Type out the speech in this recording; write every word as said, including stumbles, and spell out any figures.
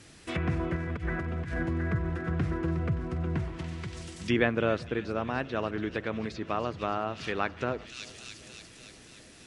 Divendres tretze de maig, a la Biblioteca Municipal es va fer l'acte